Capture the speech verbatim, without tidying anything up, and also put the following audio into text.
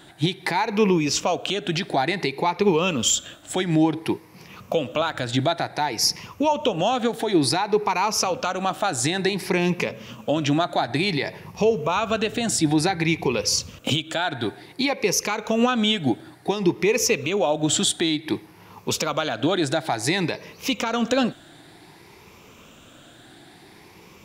Ricardo Luiz Falqueto, de quarenta e quatro anos, foi morto. Com placas de Batatais, o automóvel foi usado para assaltar uma fazenda em Franca, onde uma quadrilha roubava defensivos agrícolas. Ricardo ia pescar com um amigo quando percebeu algo suspeito. Os trabalhadores da fazenda ficaram tranquilos.